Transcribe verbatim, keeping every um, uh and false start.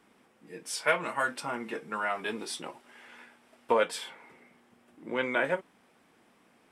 it's having a hard time getting around in the snow. But when I have